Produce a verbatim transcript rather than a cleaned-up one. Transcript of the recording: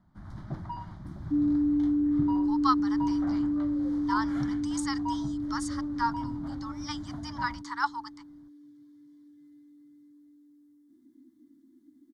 ಕೋಪ ಬರುತ್ತೆ ಅಂದ್ರೆ ನಾನು ಪ್ರತಿ ಸರ್ತಿ ಈ ಬಸ್ ಹತ್ತಾಗ್ಲೂ ಇದೊಳ್ಳೆ ಎತ್ತಿನ ಗಾಡಿ ಥರ ಹೋಗುತ್ತೆ.